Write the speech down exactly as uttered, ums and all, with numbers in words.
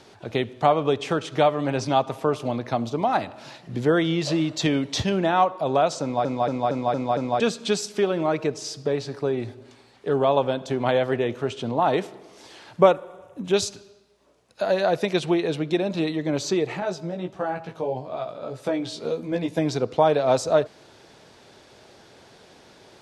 Okay, probably church government is not the first one that comes to mind. It'd be very easy to tune out a lesson like, like, like, like, like, like just, just feeling like it's basically irrelevant to my everyday Christian life. But just, I, I think as we as we get into it, you're going to see it has many practical uh, things, uh, many things that apply to us. I,